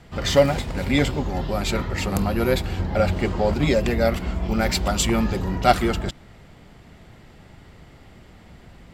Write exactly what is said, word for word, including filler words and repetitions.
Personas de riesgo, como puedan ser personas mayores, a las que podría llegar una expansión de contagios que